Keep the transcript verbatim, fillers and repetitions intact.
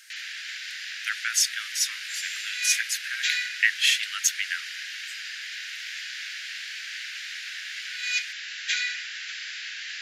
Their best-known songs include Six Pack and She Lets Me Know.